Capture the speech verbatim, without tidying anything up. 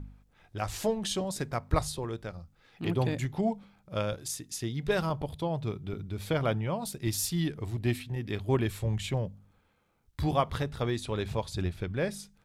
La fonction, c'est ta place sur le terrain. Et okay. donc, du coup, euh, c'est, c'est hyper important de, de, de faire la nuance. Et si vous définissez des rôles et fonctions pour après travailler sur les forces et les faiblesses,